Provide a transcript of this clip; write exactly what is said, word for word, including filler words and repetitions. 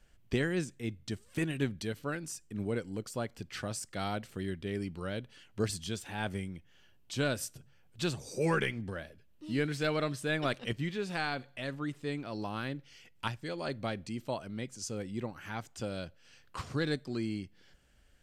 There is a definitive difference in what it looks like to trust God for your daily bread versus just having just just hoarding bread. You understand what I'm saying? Like, if you just have everything aligned, I feel like by default, it makes it so that you don't have to critically